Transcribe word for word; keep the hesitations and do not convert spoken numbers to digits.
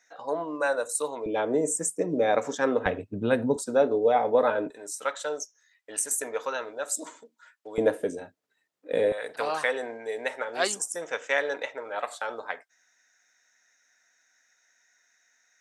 هم نفسهم اللي عاملين السيستم ما يعرفوش عنه حاجه. البلاك بوكس ده جواه عباره عن انستراكشنز السيستم بياخدها من نفسه وبينفذها. آه، انت آه. متخيل ان ان احنا عاملين أيوه. سيستم ففعلا احنا ما نعرفش عنه حاجه.